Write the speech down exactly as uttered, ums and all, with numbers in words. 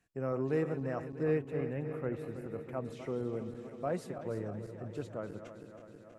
You know, eleven, now thirteen increases that have come through, and basically in, in just over